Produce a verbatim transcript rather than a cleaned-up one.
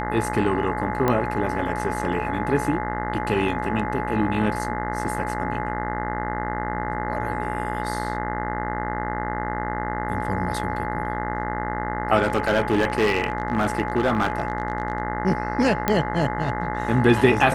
es que logró comprobar que las galaxias se alejan entre sí y que evidentemente el universo se está expandiendo. Órale. Información que cura. Ahora toca la tuya que más que cura mata. En vez de